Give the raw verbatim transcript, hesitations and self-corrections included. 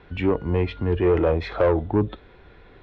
job makes me realize how good